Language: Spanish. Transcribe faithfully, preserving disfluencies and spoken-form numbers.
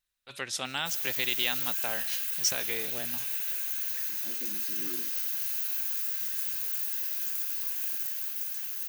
Las personas preferirían matar. O sea que, bueno, Aparte no son libres.